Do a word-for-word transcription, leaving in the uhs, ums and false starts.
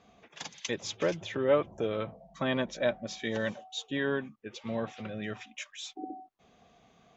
It spread throughout the planet's atmosphere and obscured its more familiar features.